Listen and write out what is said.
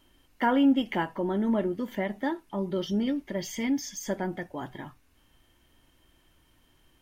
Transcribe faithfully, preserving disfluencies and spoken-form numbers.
Cal indicar com a número d'oferta el dos mil tres-cents setanta-quatre.